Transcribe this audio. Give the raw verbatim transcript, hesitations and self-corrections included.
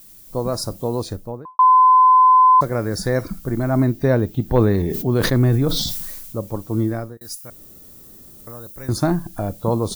todas, a todos y a todes. Agradecer primeramente al equipo de U D G Medios la oportunidad de esta rueda de prensa, a todos los